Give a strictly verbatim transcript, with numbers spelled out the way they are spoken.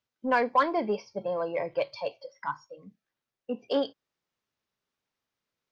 No wonder this vanilla yogurt tastes disgusting. It's e-